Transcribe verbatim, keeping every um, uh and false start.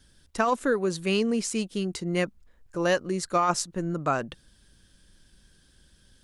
Telford was vainly seeking to nip Gellatley's gossip in the bud.